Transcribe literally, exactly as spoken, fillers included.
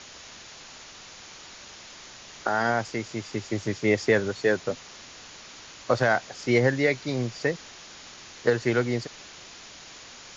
Ah, sí, sí, sí, sí, sí, sí, es cierto, es cierto. O sea, si es el día quince del siglo quince,